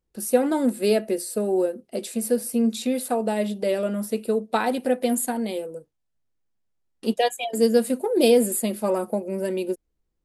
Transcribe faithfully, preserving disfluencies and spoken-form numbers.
Se eu não ver a pessoa, é difícil eu sentir saudade dela, a não ser que eu pare pra pensar nela. Então, assim, às vezes eu fico meses sem falar com alguns amigos.